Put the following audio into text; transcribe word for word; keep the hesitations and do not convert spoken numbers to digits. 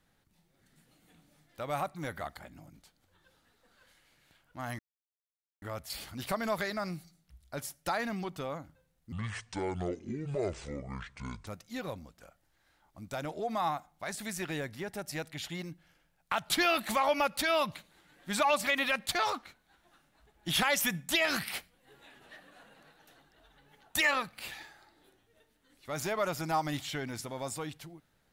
Dabei hatten wir gar keinen Hund. Mein Gott. Und ich kann mich noch erinnern, als deine Mutter mich deiner Oma vorgestellt hat, ihrer Mutter. Und deine Oma, weißt du, wie sie reagiert hat? Sie hat geschrien, Atürk, warum Atürk? Wieso ausgerechnet der Türk? Ich heiße Dirk. Dirk. Ich weiß selber, dass der Name nicht schön ist, aber was soll ich tun?